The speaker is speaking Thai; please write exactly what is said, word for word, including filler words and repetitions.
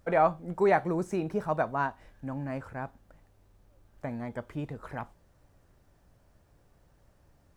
เดี๋ยวกูอยากรู้ซีนที่เขาแบบว่าน้องไนท์ครับแต่งงานกับพี่เถอะครับ